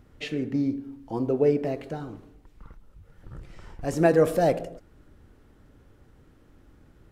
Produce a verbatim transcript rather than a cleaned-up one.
actually be on the way back down. As a matter of fact,